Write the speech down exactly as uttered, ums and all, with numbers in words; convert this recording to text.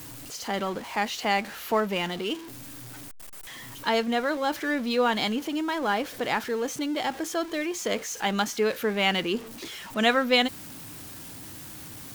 It's titled hashtag for vanity. I have never left a review on anything in my life, but after listening to episode thirty-six, I must do it for vanity. Whenever vanity...